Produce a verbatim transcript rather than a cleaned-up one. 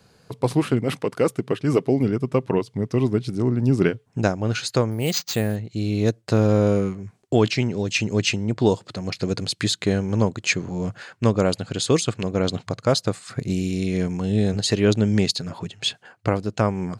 послушали наш подкаст и пошли заполнили этот опрос. Мы тоже, значит, сделали не зря. Да, мы на шестом месте, и это очень-очень-очень неплохо, потому что в этом списке много чего, много разных ресурсов, много разных подкастов, и мы на серьезном месте находимся. Правда, там